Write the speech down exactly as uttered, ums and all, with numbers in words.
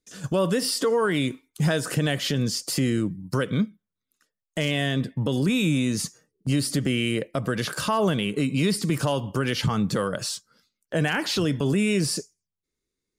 Well, this story has connections to Britain, and Belize used to be a British colony. It used to be called British Honduras. And actually, Belize